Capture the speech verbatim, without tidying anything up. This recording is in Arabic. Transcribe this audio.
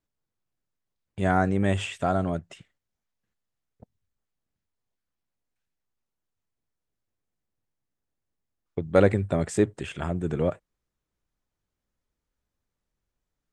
يعني ماشي، تعالى نودي. خد بالك انت ما كسبتش لحد دلوقتي.